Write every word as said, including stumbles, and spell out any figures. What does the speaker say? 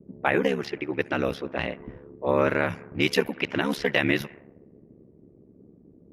biodiversity को कितना loss होता है और नेचर को कितना उससे डैमेज